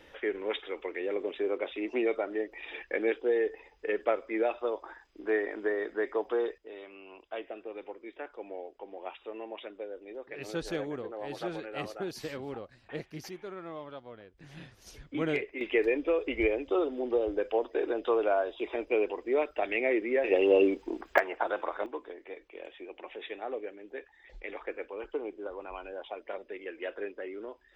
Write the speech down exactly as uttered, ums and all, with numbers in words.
nuestro, porque ya lo considero casi mío también, en este eh, partidazo de, de, de COPE. Eh, hay tantos deportistas como, como gastrónomos empedernidos que eso no seguro, nos vamos eso, a poner eso ahora. Es seguro, exquisito no nos vamos a poner. Y, bueno, que, y que dentro y que dentro del mundo del deporte, dentro de la exigencia deportiva, también hay días, y ahí hay Cañizares, por ejemplo, que, que, que ha sido profesional, obviamente, en los que te puedes permitir de alguna manera saltarte, y el día treinta y uno